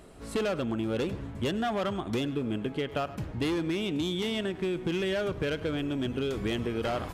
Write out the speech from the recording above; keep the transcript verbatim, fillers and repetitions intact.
சிலாத முனிவரை என்ன வரம் வேண்டும் என்று கேட்டார். தெய்வமே, நீ ஏன் எனக்கு பிள்ளையாக பிறக்க வேண்டும் என்று வேண்டுகிறார்.